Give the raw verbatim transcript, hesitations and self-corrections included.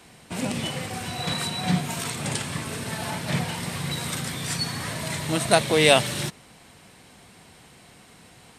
Musta kuya?